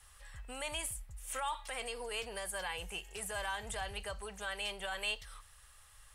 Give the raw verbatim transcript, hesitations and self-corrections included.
Mini frock पहने हुए नजर आई थी। इस दौरान जानवी कपूर जाने अनजाने